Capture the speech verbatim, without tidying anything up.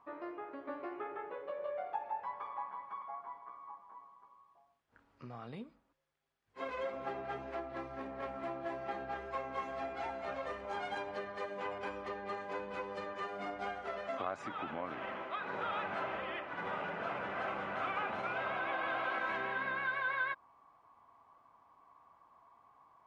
Molim? Klasiku, molim.